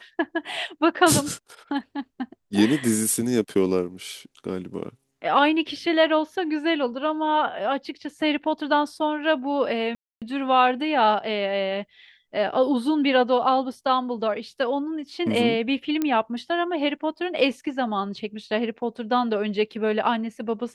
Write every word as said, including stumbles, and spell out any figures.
Bakalım. Yeni dizisini yapıyorlarmış galiba. E, aynı kişiler olsa güzel olur ama açıkçası Harry Potter'dan sonra bu e, müdür vardı ya, e, e, e, uzun bir adı, Albus Dumbledore, işte onun için Hı hı. e, bir film yapmışlar ama Harry Potter'ın eski zamanını çekmişler. Harry Potter'dan da önceki, böyle annesi babası